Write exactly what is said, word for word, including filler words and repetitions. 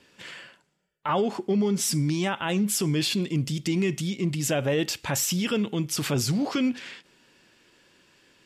Auch um uns mehr einzumischen in die Dinge, die in dieser Welt passieren und zu versuchen,